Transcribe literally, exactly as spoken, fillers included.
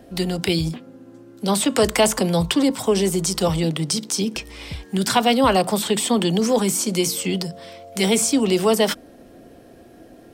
de nos pays. Dans ce podcast, comme dans tous les projets éditoriaux de Diptyque, nous travaillons à la construction de nouveaux récits des Suds, des récits où les voix africaines